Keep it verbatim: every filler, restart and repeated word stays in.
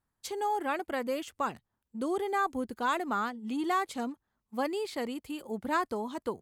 કચ્છનો રણપ્રદેશ પણ દૂરના ભૂતકાળમાં લીલાછમ વનીશરીથી ઉભરાતો હતો.